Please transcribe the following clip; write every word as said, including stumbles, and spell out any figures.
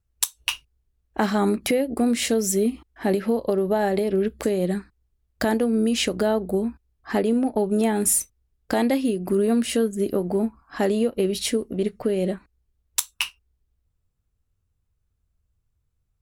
Aha mutwe gw'omushozi hariho orubaare rurikwera kandi omu maisho gagwo harimu obunyaatsi kandi ahaiguru y'omushozi ogwo hariyo ebicu birikwera.